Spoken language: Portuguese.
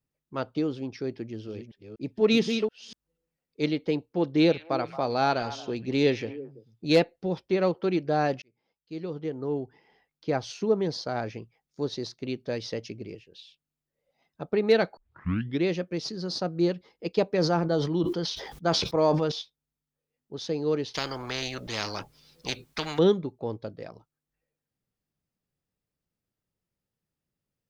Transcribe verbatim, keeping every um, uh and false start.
Mateus vinte e oito, dezoito. E por isso ele tem poder para falar à sua igreja, e é por ter autoridade que ele ordenou que a sua mensagem fosse escrita às sete igrejas. A primeira coisa que a igreja precisa saber é que, apesar das lutas, das provas, o Senhor está no meio dela e tomando conta dela.